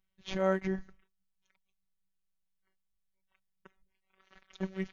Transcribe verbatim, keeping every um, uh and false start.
the charger. And we